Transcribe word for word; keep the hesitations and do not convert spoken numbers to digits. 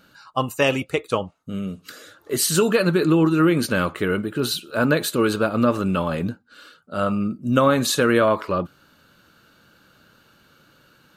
unfairly picked on. Mm. This is all getting a bit Lord of the Rings now, Kieran, because our next story is about another nine. Um, nine Serie A club.